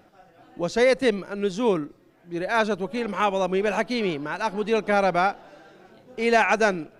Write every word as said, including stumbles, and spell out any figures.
وسيتم النزول برئاسة وكيل المحافظة منيب الحكيمي مع الأخ مدير الكهرباء إلى عدن